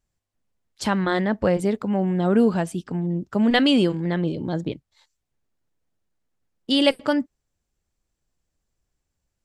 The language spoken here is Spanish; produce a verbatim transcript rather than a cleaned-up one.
Chamana puede ser como una bruja, así como, un- como una medium, una medium más bien. Y le conté